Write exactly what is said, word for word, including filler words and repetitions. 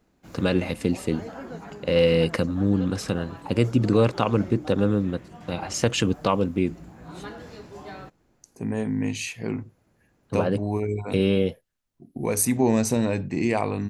ملح، فلفل، آه كمون مثلا. الحاجات دي بتغير طعم البيض تماما، ما تحسكش بالطعم البيض. تمام، ماشي، حلو. طب وبعد و... ايه؟ واسيبه مثلا قد ايه على